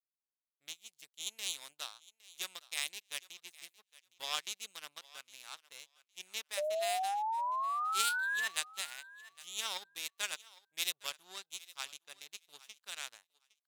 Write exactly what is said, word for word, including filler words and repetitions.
मिगी यकीन नहीं होंदा जे मकैनिक गड्डी दी सिर्फ बॉडी दी मरम्मत करने आस्तै किन्ने पैसे लैगा। एह् इ'यां लगदा ऐ जि'यां ओह् बेधड़क मेरे बटुए गी खाली करने दी कोशश करा दा ऐ।